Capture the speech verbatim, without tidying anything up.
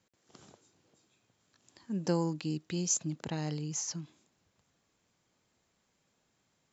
долгие песни про алису